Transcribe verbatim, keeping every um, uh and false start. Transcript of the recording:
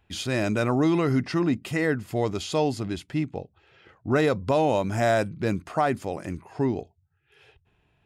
sinned, and a ruler who truly cared for the souls of his people. Rehoboam had been prideful and cruel.